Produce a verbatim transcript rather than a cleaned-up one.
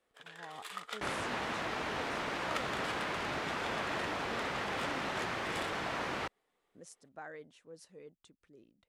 Mister Burridge was heard to plead.